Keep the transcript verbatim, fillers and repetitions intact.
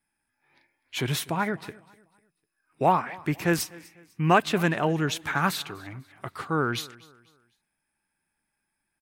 should aspire to. Why? Because much of an elder's pastoring occurs